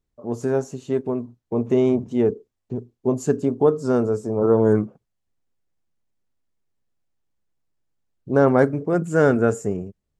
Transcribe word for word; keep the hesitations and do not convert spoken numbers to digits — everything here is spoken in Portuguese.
Você assistia quando, quando tem, tinha, quando você tinha quantos anos, assim, mais ou menos? Não, mas com quantos anos, assim?